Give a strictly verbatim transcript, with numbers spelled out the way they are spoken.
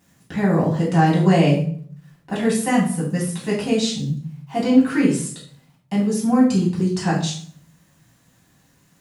Peril had died away, but her sense of mystification had increased and was more deeply touched.